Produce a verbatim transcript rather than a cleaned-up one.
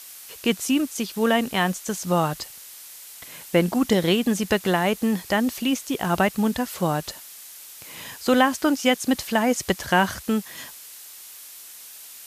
geziemt sich wohl ein ernstes Wort. Wenn gute Reden sie begleiten, dann fließt die Arbeit munter fort. So lasst uns jetzt mit Fleiß betrachten,